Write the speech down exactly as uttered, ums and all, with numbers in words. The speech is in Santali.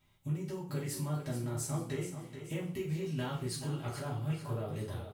ᱩᱱᱤ ᱫᱚ ᱠᱟᱨᱤᱥᱢᱟ ᱛᱟᱱᱱᱟ ᱥᱟᱶᱛᱮ ᱮᱢ ᱴᱤ ᱵᱷᱤ ᱞᱟᱵᱷ ᱥᱠᱩᱞ ᱟᱠᱷᱲᱟ ᱦᱚᱸᱭ ᱠᱚᱨᱟᱣ ᱞᱮᱫᱟ।